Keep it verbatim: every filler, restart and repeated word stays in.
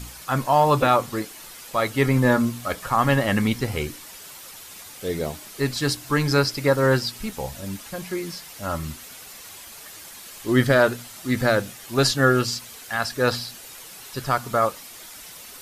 I'm all about bring, by giving them a common enemy to hate. There you go. It just brings us together as people and countries. Um, we've had we've had listeners ask us to talk about